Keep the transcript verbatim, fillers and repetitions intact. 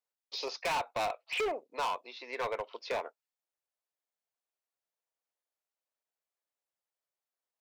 scappa, fiu, no, dici di no che non funziona.